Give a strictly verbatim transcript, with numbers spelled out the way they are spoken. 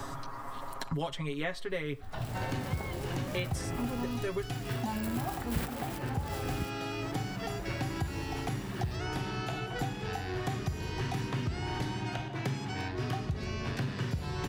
watching it yesterday, it's there was.